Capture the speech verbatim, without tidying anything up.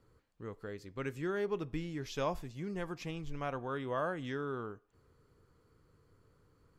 Real crazy. But if you're able to be yourself, if you never change no matter where you are, you're